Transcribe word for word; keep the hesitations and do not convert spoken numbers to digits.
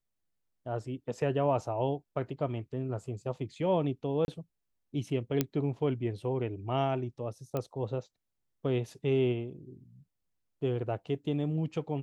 así se haya basado prácticamente en la ciencia ficción y todo eso, y siempre el triunfo del bien sobre el mal y todas estas cosas, pues eh, de verdad que tiene mucho